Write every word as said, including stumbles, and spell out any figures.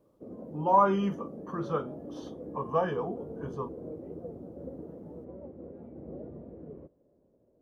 Live presents A Veil is a